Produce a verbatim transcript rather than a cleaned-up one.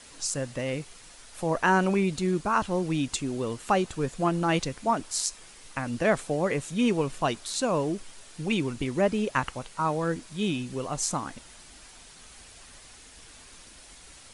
said they, "for an we do battle, we two will fight with one knight at once, and therefore if ye will fight so, we will be ready at what hour ye will assign."